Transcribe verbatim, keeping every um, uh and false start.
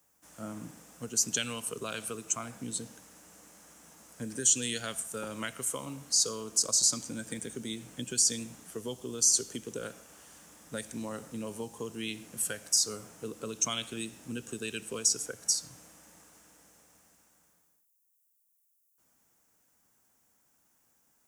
um, or just in general for live electronic music. And additionally, you have the microphone, so it's also something I think that could be interesting for vocalists or people that like the more, you know, vocodery effects or electronically manipulated voice effects.